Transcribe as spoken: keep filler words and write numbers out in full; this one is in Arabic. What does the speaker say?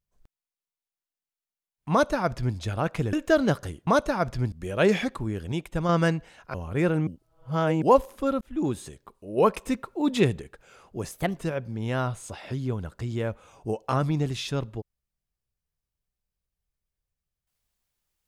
ما تعبت من جراكل الفلتر نقي، ما تعبت من بيريحك ويغنيك تماما عن قوارير الم... هاي. وفر فلوسك ووقتك وجهدك واستمتع بمياه صحية ونقية وآمنة للشرب.